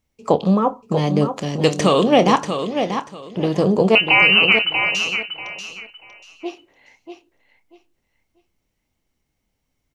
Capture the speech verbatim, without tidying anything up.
cột mốc mà được uh, được thưởng rồi đó, thưởng rồi đó, được thưởng cũng cái được thưởng cũng cái.